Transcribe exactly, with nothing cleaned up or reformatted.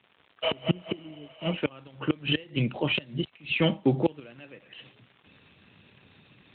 L'initialisation fera donc l'objet d'une prochaine discussion au cours de la navette.